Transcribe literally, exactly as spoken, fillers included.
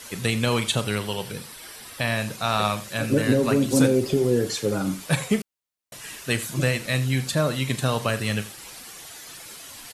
they know each other a little bit, and um, and they're no, like you said, two lyrics for them. they they and you tell you can tell by the end of